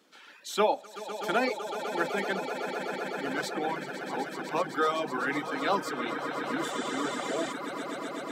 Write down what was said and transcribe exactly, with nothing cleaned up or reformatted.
So, tonight, we're thinking we missed going out for pub grub or anything else that we used to do in the home.